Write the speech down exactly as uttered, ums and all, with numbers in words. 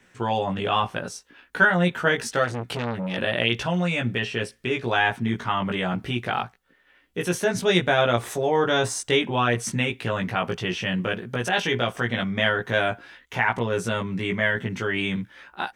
role on The Office. Currently, Craig stars in Killing It, a tonally ambitious, big-laugh new comedy on Peacock. It's essentially about a Florida statewide snake-killing competition, but but it's actually about freaking America, capitalism, the American dream. Uh,